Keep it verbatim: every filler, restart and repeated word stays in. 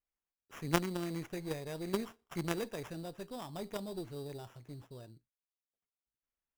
Zibilinoen hiztegia erabiliz, Kimeleta izendatzeko hamaika modu zeudela jakin zuen.